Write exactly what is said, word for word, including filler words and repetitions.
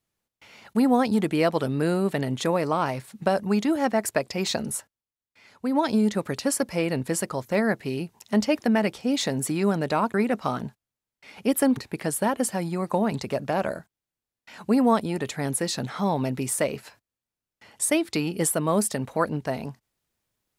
We want you to be able to move and enjoy life, but we do have expectations. We want you to participate in physical therapy and take the medications you and the doc agreed upon. It's important because that is how you are going to get better. We want you to transition home and be safe. Safety is the most important thing.